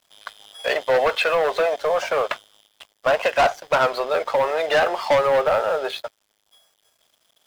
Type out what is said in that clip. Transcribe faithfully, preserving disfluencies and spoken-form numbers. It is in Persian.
ای بابا چرا اوضاع اینطور شد؟ من که قصد به هم زدن کانون گرم خانواده رو نداشتم.